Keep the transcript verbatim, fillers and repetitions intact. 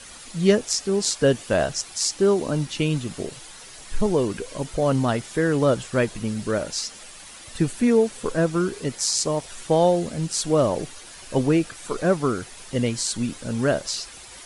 yet still steadfast, still unchangeable, pillowed upon my fair love's ripening breast, to feel forever its soft fall and swell, awake forever in a sweet unrest,